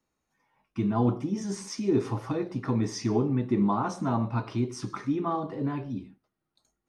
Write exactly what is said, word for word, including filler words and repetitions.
Genau dieses Ziel verfolgt die Kommission mit dem Maßnahmenpaket zu Klima und Energie.